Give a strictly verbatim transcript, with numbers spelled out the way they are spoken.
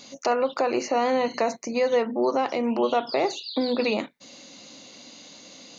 Está localizada en el Castillo de Buda en Budapest, Hungría.